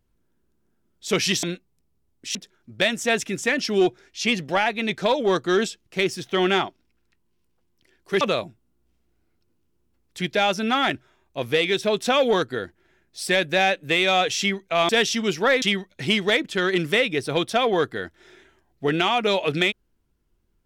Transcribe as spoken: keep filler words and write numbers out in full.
So she's, she, Ben says consensual. She's bragging to coworkers. Case is thrown out. Chris Aldo, two thousand nine, a Vegas hotel worker said that they uh, she uh, says she was raped. She he raped her in Vegas, a hotel worker. Ronaldo of main